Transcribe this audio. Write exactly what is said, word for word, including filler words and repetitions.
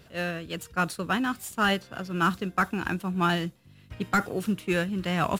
äh, jetzt gerade zur Weihnachtszeit, also nach dem Backen einfach mal die Backofentür hinterher offen